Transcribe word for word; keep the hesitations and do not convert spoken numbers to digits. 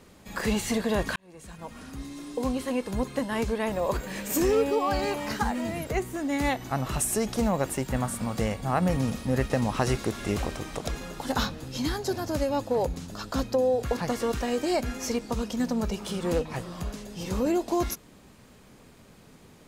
びっくりするぐらい軽いです。あの大げさに言うと持ってないぐらいのすごい軽いですね。あの撥水機能がついてますので、雨に濡れても弾くっていうことと、これあ避難所などではこうかかとを折った状態でスリッパ履きなどもできる、はい、いろいろこう